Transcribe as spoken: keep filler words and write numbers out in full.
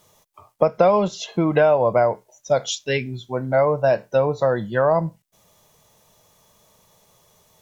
But those who know about such things would know that those are Urim.